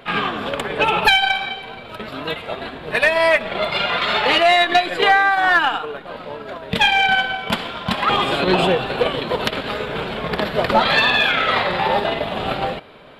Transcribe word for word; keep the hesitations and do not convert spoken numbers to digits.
Helen! Helen, Malaysia! What is it?